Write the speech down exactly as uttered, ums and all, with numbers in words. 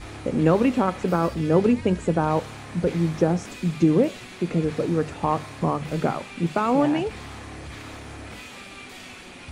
that nobody talks about, nobody thinks about, but you just do it because it's what you were taught long ago. You following yeah. me?